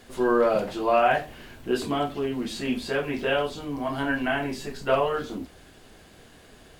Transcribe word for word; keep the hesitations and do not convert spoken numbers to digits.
For uh, July, this month we received seventy thousand one hundred ninety-six dollars and